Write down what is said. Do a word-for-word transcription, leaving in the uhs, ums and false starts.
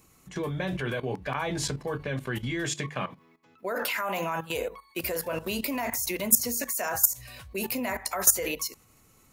to a mentor that will guide and support them for years to come. We're counting on you, because when we connect students to success, we connect our city to